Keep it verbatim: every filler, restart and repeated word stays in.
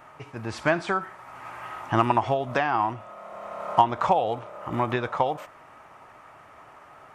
the dispenser, and I'm going to hold down on the cold. I'm going to do the cold.